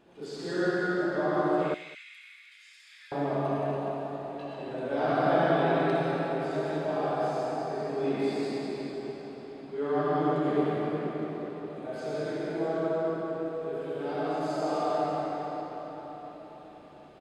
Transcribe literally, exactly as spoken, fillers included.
The Spirit of God came and the bad family exemplifies his beliefs. We are unmoving. And I've said it before, if it not on the side,